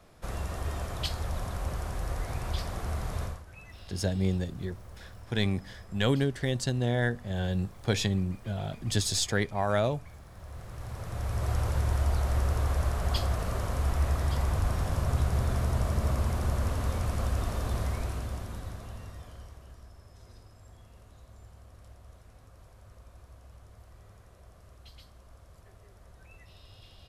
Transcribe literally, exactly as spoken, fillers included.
Does that mean that you're putting no nutrients in there and pushing uh, just a straight R O?